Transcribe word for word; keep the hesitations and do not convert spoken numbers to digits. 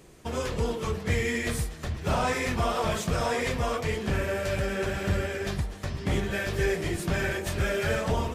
Bulduk biz daima aşk, daima millet, millete hizmetle on